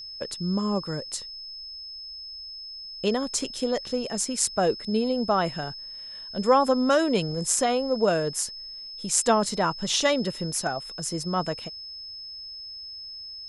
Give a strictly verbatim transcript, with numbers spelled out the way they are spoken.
Margaret. Inarticulately as he spoke, kneeling by her, and rather moaning than saying the words, he started up, ashamed of himself, as his mother came.